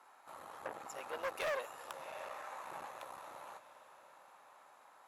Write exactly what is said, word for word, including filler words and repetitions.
Take a look at it.